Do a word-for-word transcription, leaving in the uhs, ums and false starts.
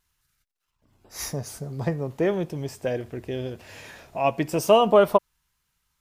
Mas não tem muito mistério, porque ó, a pizza só não pode